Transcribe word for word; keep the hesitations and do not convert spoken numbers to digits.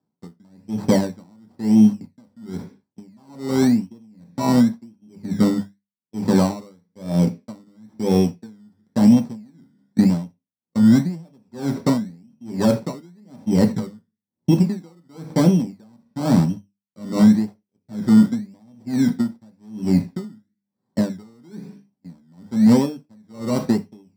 This has honestly with the modeling, getting the phone, speaking to people, is a lot of uh, financial things I need to use, you know. So if you have a GoFundMe, your website isn't up yet, so people can go to GoFundMe dot com and on this has something non-here, this has really food, and there it is, you know, nothing more, comes right up, it